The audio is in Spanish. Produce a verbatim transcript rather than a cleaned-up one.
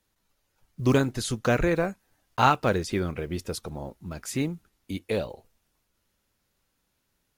Durante su carrera ha aparecido en revistas como Maxim y Elle.